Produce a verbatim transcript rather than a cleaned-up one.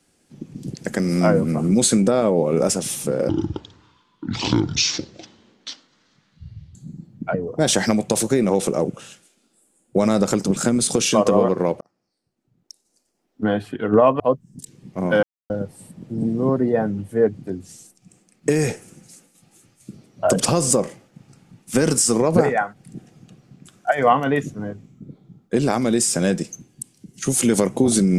لكن ايوه فاهم. الموسم ده هو للاسف آه، الخامس فقط. ايوه. ماشي، احنا متفقين اهو في الاول، وانا دخلت بالخامس، خش انت بقى الرابع. بالرابع. ماشي الرابع حط اه فلوريان فيرتز. ايه، انت ايوه. بتهزر؟ فيردز ليه الرابع؟ يا عم؟ ايوه عمل ايه السنه دي؟ ايه اللي عمل ايه السنه دي؟ شوف ليفركوزن